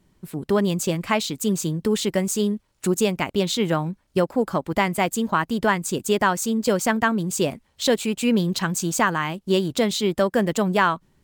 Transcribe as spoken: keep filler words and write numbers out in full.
府多年前开始进行都市更新，逐渐改变市容。油库口不但在精华地段，且街道新旧相当明显，社区居民长期下来也以正视都更的重要。